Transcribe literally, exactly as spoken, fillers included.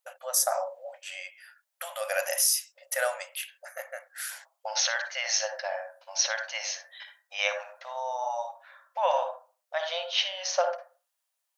a tua saúde, tudo agradece, literalmente. Com certeza, cara, com certeza. E é muito. Pô, a gente sabe.